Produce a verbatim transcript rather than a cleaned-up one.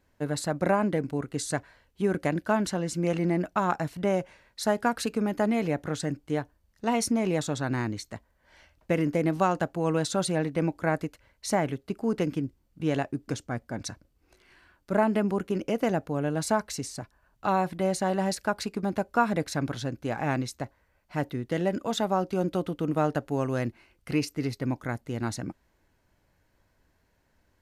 Brandenburgissa jyrkän kansallismielinen A F D sai kaksikymmentäneljä prosenttia, lähes neljäsosan äänistä. Perinteinen valtapuolue sosiaalidemokraatit säilytti kuitenkin vielä ykköspaikkansa. Brandenburgin eteläpuolella Saksissa A F D sai lähes kaksikymmentäkahdeksan prosenttia äänistä, hätyytellen osavaltion totutun valtapuolueen kristillisdemokraattien asema.